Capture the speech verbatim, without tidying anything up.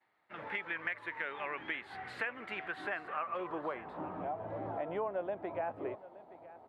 of people in Mexico are obese. seventy percent are overweight. Yeah. And you're an Olympic athlete.